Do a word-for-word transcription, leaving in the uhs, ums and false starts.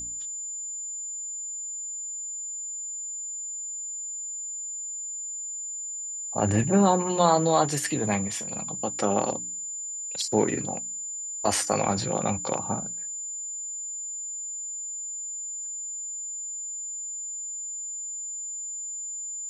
あ、自分はあんまあの味好きじゃないんですよね。なんかバター醤油のパスタの味はなんか、はい。